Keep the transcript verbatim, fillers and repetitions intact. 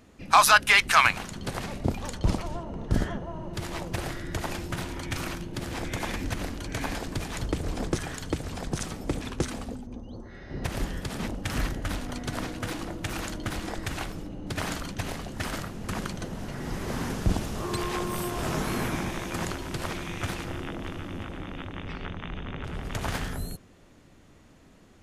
How's that gate coming?